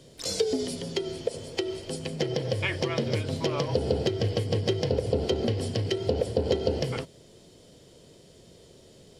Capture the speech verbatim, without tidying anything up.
Take President slow.